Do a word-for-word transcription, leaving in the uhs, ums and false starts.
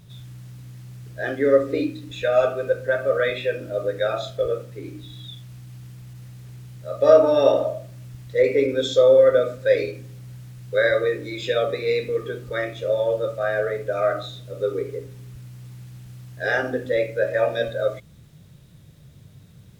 and your feet shod with the preparation of the gospel of peace. Above all, taking the sword of faith, wherewith ye shall be able to quench all the fiery darts of the wicked, and to take the helmet of